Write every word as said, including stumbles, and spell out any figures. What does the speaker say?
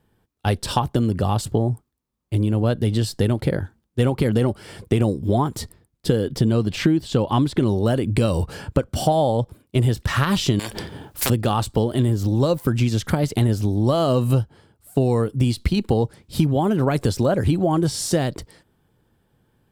I taught them the gospel, and you know what? They just, they don't care. They don't care. They don't, they don't want to, to know the truth. So I'm just going to let it go. But Paul, in his passion for the gospel and his love for Jesus Christ and his love for these people, he wanted to write this letter. He wanted to set